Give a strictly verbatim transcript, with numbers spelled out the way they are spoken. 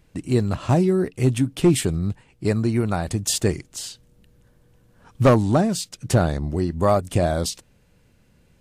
in higher education in the United States. The last time we broadcast,